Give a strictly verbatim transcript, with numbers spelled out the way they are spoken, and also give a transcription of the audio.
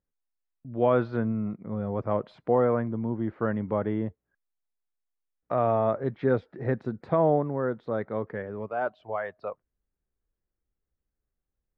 wasn't, you know, without spoiling the movie for anybody, uh, it just hits a tone where it's like, okay, well, that's why it's up.